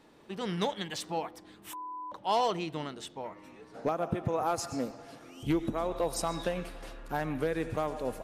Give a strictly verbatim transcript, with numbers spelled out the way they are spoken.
He done nothing in the sport. F all he done in the sport. A lot of people ask me, you proud of something? I'm very proud of